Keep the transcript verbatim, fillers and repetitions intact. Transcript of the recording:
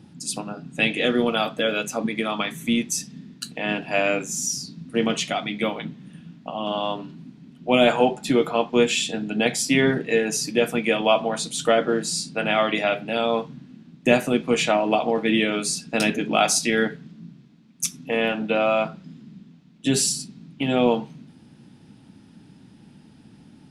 just want to thank everyone out there that's helped me get on my feet and has pretty much got me going. Um, what I hope to accomplish in the next year is to definitely get a lot more subscribers than I already have now. Definitely push out a lot more videos than I did last year. And uh, just, you know,